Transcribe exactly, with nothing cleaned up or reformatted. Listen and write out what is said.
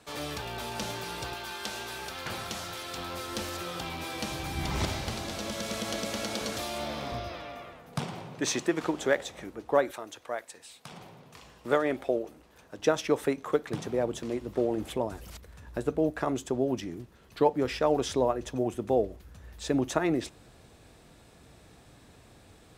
This is difficult to execute, but great fun to practice. Very important. Adjust your feet quickly to be able to meet the ball in flight. As the ball comes towards you, drop your shoulder slightly towards the ball. Simultaneously,